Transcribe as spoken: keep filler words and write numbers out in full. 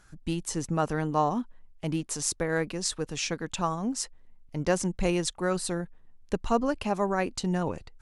beats his mother-in-law and eats asparagus with a sugar tongs and doesn't pay his grocer, the public have a right to know it.